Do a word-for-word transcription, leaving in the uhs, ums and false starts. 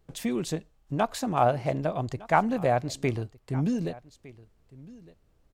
Fortvivlelse nok så meget handler om det gamle verdensbillede, det middelalderlige.